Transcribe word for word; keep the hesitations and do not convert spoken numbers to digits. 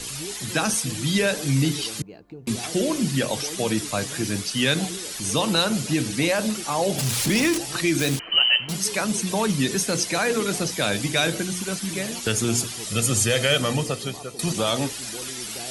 dass wir nicht den Ton hier auf Spotify präsentieren, sondern wir werden auch Bild präsentieren. Das ist ganz neu hier. Ist das geil oder ist das geil? Wie geil findest du das, Miguel? Das ist, das ist sehr geil. Man muss natürlich dazu sagen,